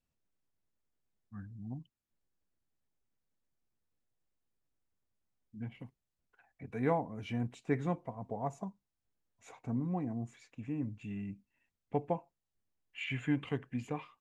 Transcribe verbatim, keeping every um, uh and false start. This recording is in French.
Ouais, non, bien sûr. Et d'ailleurs, euh, j'ai un petit exemple par rapport à ça. À un certain moment, il y a mon fils qui vient, il me dit, Papa, j'ai vu un truc bizarre.